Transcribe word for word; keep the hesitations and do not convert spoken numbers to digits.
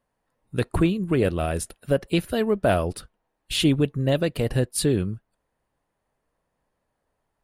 The Queen realized that if they rebelled, she would never get her tomb.